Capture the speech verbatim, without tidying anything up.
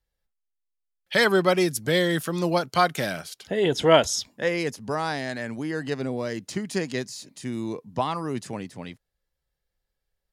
Hey, everybody, it's Barry from the What Podcast. Hey, it's Russ. Hey, it's Brian, and we are giving away two tickets to Bonnaroo twenty twenty.